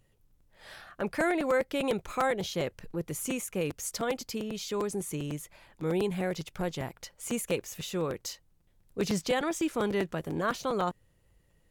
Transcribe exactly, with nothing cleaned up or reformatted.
I'm currently working in partnership with the Seascapes Tyne to Tees Shores and Seas Marine Heritage Project, Seascapes for short, which is generously funded by the National Law